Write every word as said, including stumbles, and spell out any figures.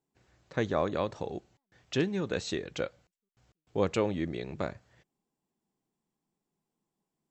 他摇摇头，执拗地写着。我终于明白，